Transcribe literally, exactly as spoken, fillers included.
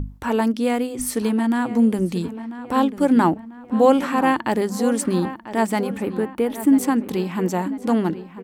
फालांगियारि सुलेमानआ बुंदों दि पालफोरनाव बलहारा आरो जुर्जनि राजानिफ्रायबो देरसिन सान्थ्रि हानजा दंमोन।